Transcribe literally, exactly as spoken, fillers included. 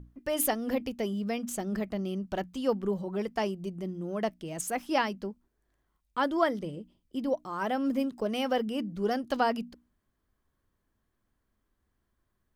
ಕಳಪೆ-ಸಂಘಟಿತ event ಸಂಘಟನೆನ್ ಪ್ರತಿಯೊಬ್ರೂ ಹೊಗಳ್ತಾ ಇದ್ದಿದ್ದನ್ ನೋಡಕ್ಕೆ ಅಸಹ್ಯ ಆಯ್ತು. ಅದು ಅಲ್ದೇ ಇದು ಆರಂಭದಿಂದ್ ಕೊನೆವರ್ಗೆ ದುರಂತವಾಗಿತ್ತು.